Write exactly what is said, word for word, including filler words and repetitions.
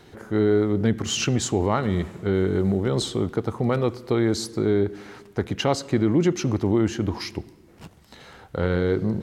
Najprostszymi słowami mówiąc, katechumenat to jest taki czas, kiedy ludzie przygotowują się do chrztu.